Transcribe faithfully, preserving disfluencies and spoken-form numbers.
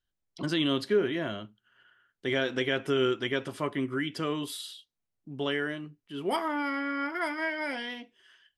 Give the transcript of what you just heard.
And so, you know, it's good, yeah. They got they got the they got the fucking Gritos blaring, just why?